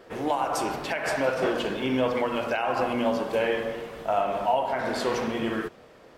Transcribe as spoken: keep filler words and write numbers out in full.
Lots of text message and emails, more than a thousand emails a day, um, all kinds of social media.